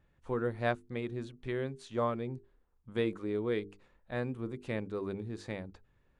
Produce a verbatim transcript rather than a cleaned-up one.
Porter half made his appearance, yawning, vaguely awake, and with a candle in his hand.